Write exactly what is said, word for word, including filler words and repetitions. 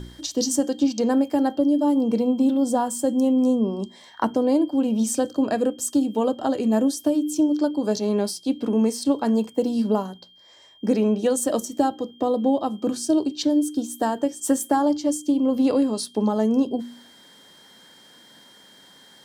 čtyři se totiž dynamika naplňování Green Dealu zásadně mění. A to nejen kvůli výsledkům evropských voleb, ale i narůstajícímu tlaku veřejnosti, průmyslu a některých vlád. Green Deal se ocitá pod palbou a v Bruselu i členských státech se stále častěji mluví o jeho zpomalení.